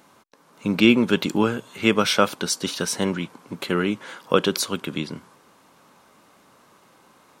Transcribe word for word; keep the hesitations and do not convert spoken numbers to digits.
Hingegen wird die Urheberschaft des Dichters Henry Carey heute zurückgewiesen.